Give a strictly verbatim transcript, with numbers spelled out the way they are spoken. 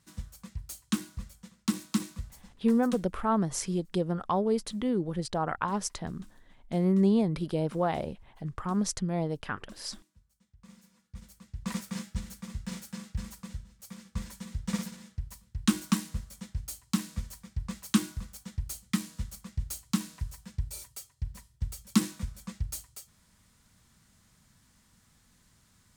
He remembered the promise he had given always to do what his daughter asked him, and in the end he gave way and promised to marry the Countess.